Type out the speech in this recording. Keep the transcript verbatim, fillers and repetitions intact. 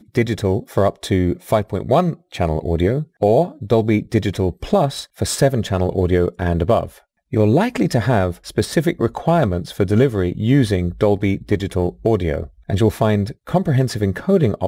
Digital for up to five point one channel audio, or Dolby Digital Plus for seven channel audio and above. You're likely to have specific requirements for delivery using Dolby Digital Audio, and you'll find comprehensive encoding options